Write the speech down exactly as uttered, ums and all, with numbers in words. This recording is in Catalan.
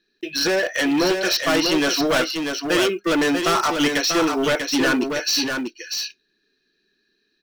en moltes pàgines web per implementar aplicacions web dinàmiques.